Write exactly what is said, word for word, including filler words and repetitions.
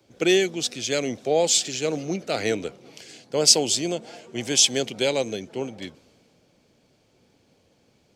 Empregos que geram impostos, que geram muita renda. Então essa usina, o investimento dela em torno de